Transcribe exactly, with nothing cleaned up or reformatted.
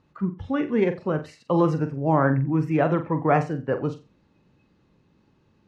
completely eclipsed Elizabeth Warren, who was the other progressive that was